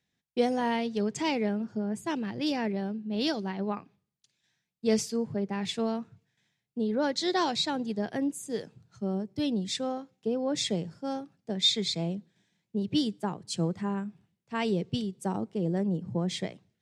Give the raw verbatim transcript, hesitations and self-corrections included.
原来犹太人和撒玛利亚人没有来往。耶稣回答说，你若知道上帝的恩赐和对你说给我水喝的是谁，你必早求他，他也必早给了你活水。